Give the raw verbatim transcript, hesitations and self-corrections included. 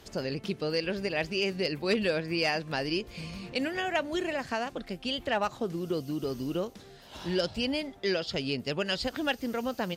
Todo el equipo de los de las diez del Buenos Días Madrid, en una hora muy relajada, porque aquí el trabajo duro, duro, duro lo tienen los oyentes. Bueno, Sergio Martín Romo también